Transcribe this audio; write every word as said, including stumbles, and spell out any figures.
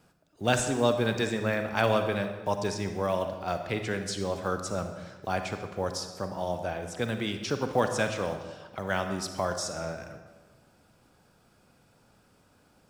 Leslie will have been at Disneyland. I will have been at Walt Disney World. Uh, patrons, you'll have heard some live trip reports from all of that. It's going to be Trip Report Central around these parts. Uh,